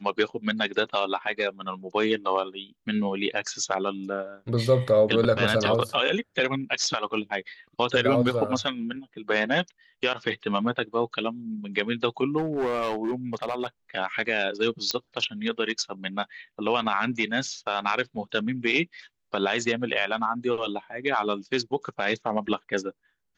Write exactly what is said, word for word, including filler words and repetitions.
ما بياخد منك داتا ولا حاجة من الموبايل، لو ليه منه ليه اكسس على ال- بالظبط. اه بيقول لك البيانات، مثلا ياخد عاوز اه ليه تقريبا اكسس على كل حاجة. هو اللي تقريبا عاوز بياخد مثلا منك البيانات، يعرف اهتماماتك بقى والكلام الجميل ده كله، و- ويقوم مطلع لك حاجة زيه بالظبط عشان يقدر يكسب منها. اللي هو انا عندي ناس انا عارف مهتمين بايه، فاللي عايز يعمل اعلان عندي ولا حاجة على الفيسبوك فهيدفع مبلغ كذا.